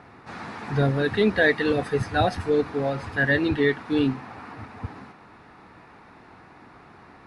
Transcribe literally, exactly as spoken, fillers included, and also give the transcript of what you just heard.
The working title of his last work was "The Renegade Queen".